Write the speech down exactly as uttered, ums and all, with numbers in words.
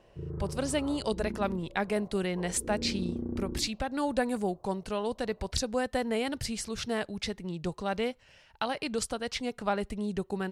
Potvrzení od reklamní agentury nestačí. Pro případnou daňovou kontrolu tedy potřebujete nejen příslušné účetní doklady, ale i dostatečně kvalitní dokument